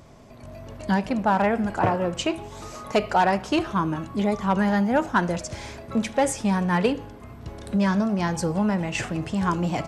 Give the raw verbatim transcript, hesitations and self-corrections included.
Նայեք բառերով նկարագրել չի, թե կարագի համը, իր այդ համեղեներով հանդերձ ինչպես հիանալի միանում միաձուլվում է մեր շրիմփի համի հետ։